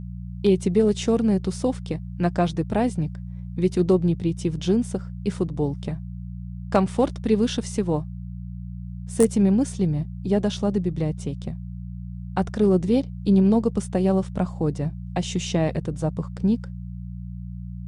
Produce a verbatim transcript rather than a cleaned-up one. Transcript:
И эти бело-черные тусовки на каждый праздник, ведь удобнее прийти в джинсах и футболке. Комфорт превыше всего. С этими мыслями я дошла до библиотеки. Открыла дверь и немного постояла в проходе, ощущая этот запах книг.